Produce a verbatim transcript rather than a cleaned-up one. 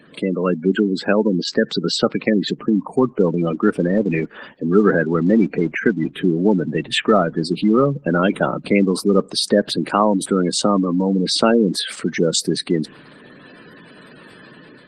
Candlelight vigil was held on the steps of the Suffolk County Supreme Court building on Griffin Avenue in Riverhead, where many paid tribute to a woman they described as a hero and icon. Candles lit up the steps and columns during a somber moment of silence for Justice Ginsburg.